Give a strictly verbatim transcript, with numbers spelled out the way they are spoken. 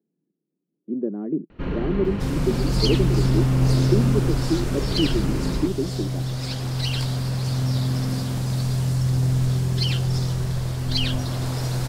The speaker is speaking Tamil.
இந்த நாளில் ராமரும் சீதையும் விரதமிருந்து தூர்வு கட்டி லட்சுமியையும் பூஜை செய்தார்.